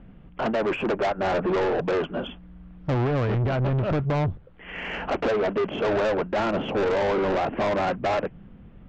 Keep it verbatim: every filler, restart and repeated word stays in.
I never should have gotten out of the oral business. Oh, really? And gotten into football? I tell you, I did so well with dinosaur oil, I thought I'd buy the